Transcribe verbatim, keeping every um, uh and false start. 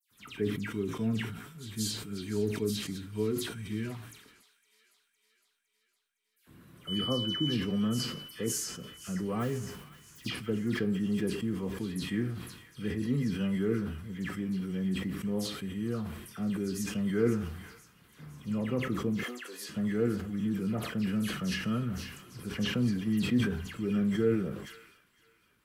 take into account this uh, zero point six volt here. We have the two measurements, X and Y. Each value can be negative or positive. The heading is the angle between the magnetic north here and uh, this angle. In order to compute this angle, we need an arctangent function. The function is limited to an angle